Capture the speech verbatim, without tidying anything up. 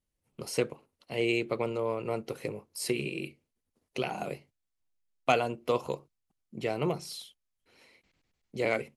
No sé, pues. Ahí para cuando nos antojemos. Sí, clave. Para el antojo. Ya nomás. Ya, Gaby.